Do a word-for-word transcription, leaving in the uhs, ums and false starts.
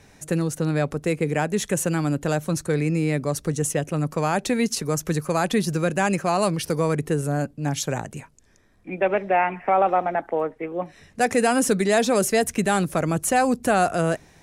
Ste na ustanovi Apoteke Gradiška, sa nama na telefonskoj liniji je gospođa Svjetlana Kovačević. Gospođo Kovačević, dobar dan i hvala vam što govorite za naš radio. Dobar dan, hvala vama na pozivu. Dakle, danas obilježava Svjetski dan farmaceuta.